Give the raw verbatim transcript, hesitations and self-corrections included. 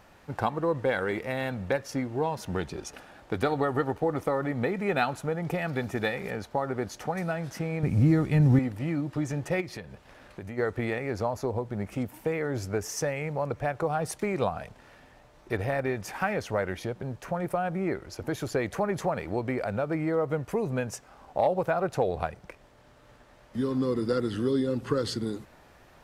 Commodore Barry and Betsy Ross bridges. The Delaware River Port Authority made the announcement in Camden today as part of its twenty nineteen Year in Review presentation. The D R P A is also hoping to keep fares the same on the Patco high-speed line. It had its highest ridership in twenty-five years. Officials say twenty twenty will be another year of improvements, all without a toll hike. You'll know that that is really unprecedented.